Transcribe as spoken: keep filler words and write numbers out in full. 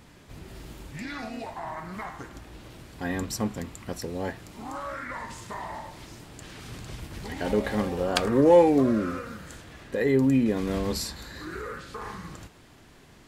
You are nothing. I am something. That's a lie. I got no counter to that. Whoa! The AoE on those.